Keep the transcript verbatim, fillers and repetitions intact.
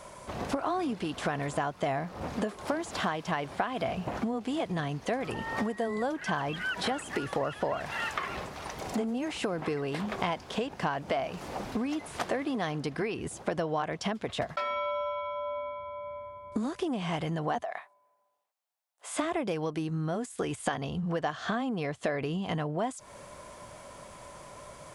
For all you beach runners out there, the first High Tide Friday will be at nine thirty with the low tide just before four. The nearshore buoy at Cape Cod Bay reads thirty-nine degrees for the water temperature. Looking ahead in the weather, Saturday will be mostly sunny with a high near thirty and a west